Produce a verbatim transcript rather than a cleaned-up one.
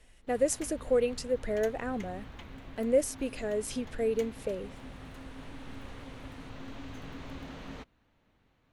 Now this was according to the prayer of Alma, and this because he prayed in faith.